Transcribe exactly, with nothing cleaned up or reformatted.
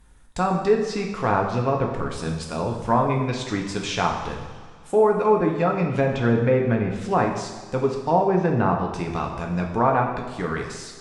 Tom did see crowds of other persons, though, thronging the streets of Shopton. For though the young inventor had made many flights, there was always a novelty about them that brought out the curious.